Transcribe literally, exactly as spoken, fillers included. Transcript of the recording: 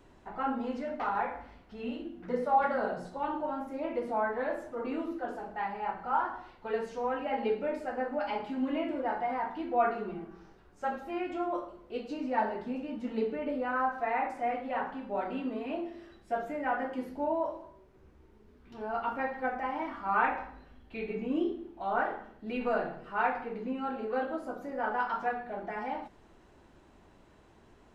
आपका major part कि disorders कौन कौन से डिसऑर्डर्स प्रोड्यूस कर सकता है आपका कोलेस्ट्रॉल या लिपिड्स अगर वो एक्यूमुलेट हो जाता है आपकी बॉडी में। सबसे जो एक चीज याद रखिए कि जो लिपिड या फैट्स है ये आपकी बॉडी में सबसे ज्यादा किसको अफेक्ट करता है, हार्ट, किडनी और लीवर। हार्ट, किडनी और लीवर को सबसे ज्यादा अफेक्ट करता है।